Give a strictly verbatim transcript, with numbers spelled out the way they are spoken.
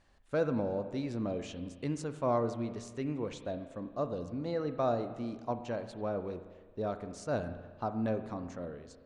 Furthermore, these emotions, insofar as we distinguish them from others merely by the objects wherewith they are concerned, have no contraries.